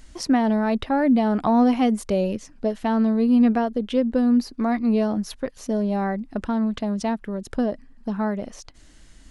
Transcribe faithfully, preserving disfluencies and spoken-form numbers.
In this manner I tarred down all the headstays, but found the rigging about the jib booms, martingale, and spritsail yard, upon which I was afterwards put, the hardest.